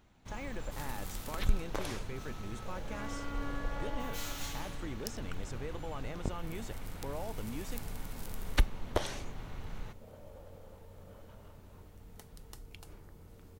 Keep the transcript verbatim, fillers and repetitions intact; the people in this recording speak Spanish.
Tired of ads barging into your favorite news podcasts? Good news. Ad-free listening is available on Amazon Music for all the music.